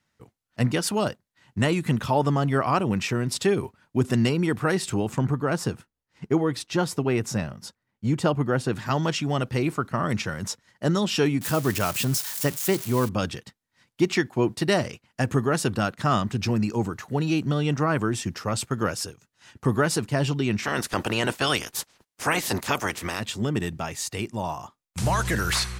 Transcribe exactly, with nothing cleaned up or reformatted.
And guess what? Now you can call them on your auto insurance too with the Name Your Price tool from Progressive. It works just the way it sounds. You tell Progressive how much you want to pay for car insurance, and they'll show you coverage options that fit your budget. Get your quote today at Progressive dot com to join the over twenty-eight million drivers who trust Progressive. Progressive Casualty Insurance Company and Affiliates. Price and coverage match limited by state law. Marketers,